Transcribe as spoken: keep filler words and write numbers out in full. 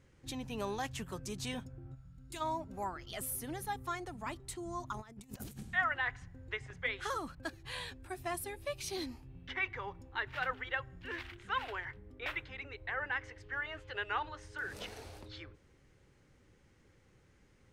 anything electrical, did you? Don't worry. As soon as I find the right tool, I'll undo them. Aronnax, this is B. Oh, Professor Fiction. Keiko, I've got a readout somewhere indicating the Aronnax experienced an anomalous surge. You